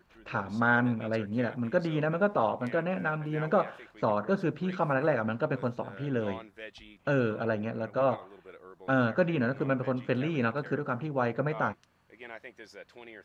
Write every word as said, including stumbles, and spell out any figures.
ถามมันอะไรอย่างนี้แหละมันก็ดีนะมันก็ตอบมันก็แนะนำดีมันก็สอนก็คือพี่เข้ามาแรกๆมันก็เป็นคนสอนพี่เลยเอออะไรเงี้ยแล้วก็เออก็ดีนะก็คือมันเป็นคนเฟรนลี่เนาะก็คือด้วยความที่วัยก็ไม่ต่าง